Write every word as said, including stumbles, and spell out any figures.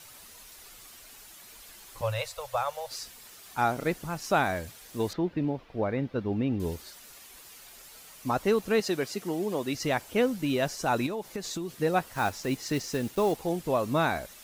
Con esto vamos a repasar los últimos cuarenta domingos. Mateo trece, versículo uno dice: Aquel día salió Jesús de la casa y se sentó junto al mar.